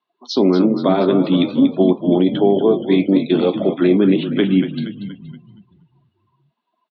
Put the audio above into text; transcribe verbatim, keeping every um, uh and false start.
waren die U-Boot-Monitore wegen ihrer Probleme nicht beliebt.